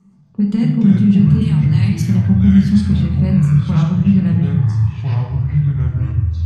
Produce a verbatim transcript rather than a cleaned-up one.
Peut-être pourrais-tu jeter un œil sur les propositions que j'ai faites pour la revue de la nuit.